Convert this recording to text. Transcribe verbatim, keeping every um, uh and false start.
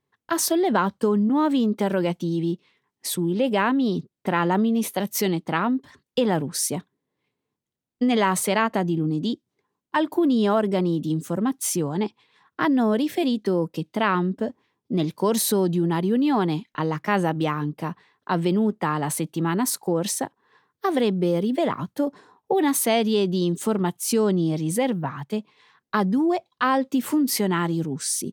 ha sollevato nuovi interrogativi sui legami tra l'amministrazione Trump e la Russia. Nella serata di lunedì, alcuni organi di informazione hanno riferito che Trump, nel corso di una riunione alla Casa Bianca avvenuta la settimana scorsa, avrebbe rivelato una serie di informazioni riservate a due alti funzionari russi,